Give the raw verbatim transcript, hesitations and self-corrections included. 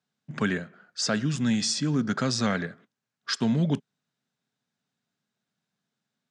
союзные силы доказали, что могут